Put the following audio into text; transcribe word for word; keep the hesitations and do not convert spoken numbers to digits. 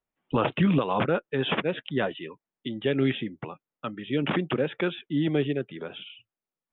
L'estil de l'obra és fresc i àgil, ingenu i simple, amb visions pintoresques i imaginatives.